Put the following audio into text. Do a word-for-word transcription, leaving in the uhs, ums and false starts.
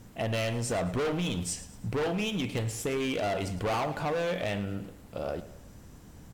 And then uh, bromines. Bromine, you can say uh, is brown color, and uh,